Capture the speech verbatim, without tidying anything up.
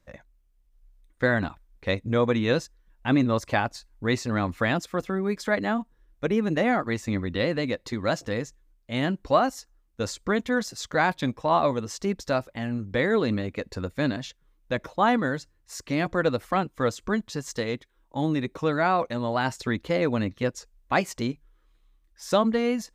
Okay. Fair enough. Okay. Nobody is. I mean, those cats racing around France for three weeks right now, but even they aren't racing every day. They get two rest days. And plus, the sprinters scratch and claw over the steep stuff and barely make it to the finish. The climbers scamper to the front for a sprint stage only to clear out in the last three K when it gets feisty. Some days,